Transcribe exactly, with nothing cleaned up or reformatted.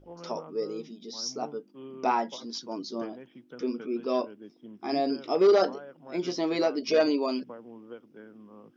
top really if you just slap a badge and sponsor on it. Pretty much what we got. And um, I really like, the, interesting, I really like the Germany one.